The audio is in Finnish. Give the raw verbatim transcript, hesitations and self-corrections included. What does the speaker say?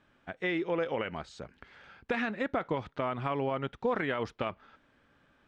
ei ole olemassa. Tähän epäkohtaan haluaa nyt korjausta